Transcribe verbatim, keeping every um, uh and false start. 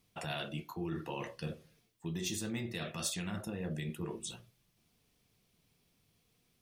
di Cole Porter fu decisamente appassionata e avventurosa.